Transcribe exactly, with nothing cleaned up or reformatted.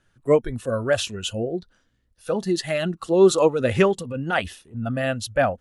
groping for a wrestler's hold, felt his hand close over the hilt of a knife in the man's belt.